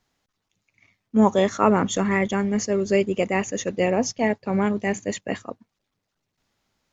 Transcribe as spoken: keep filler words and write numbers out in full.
موقع خوابم شوهرجان مثل روزای دیگه دستشو دراز کرد تا من رو دستش بخوابم.